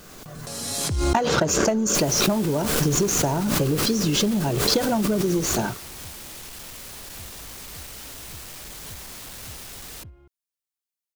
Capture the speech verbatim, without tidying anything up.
Alfred Stanislas Langlois des Essarts est le fils du général Pierre Langlois des Essarts.